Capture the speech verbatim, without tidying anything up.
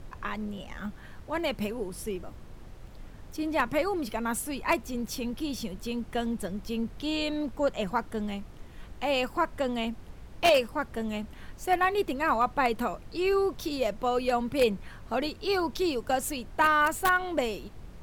安尔，阮的皮肤有水无？真正皮肤毋是干那水，爱真清气，像真光泽、真紧骨会发光的，会发光的，会发光的。所以咱一定要互我拜托，有气的保养品，互你有气又个水，打赏袂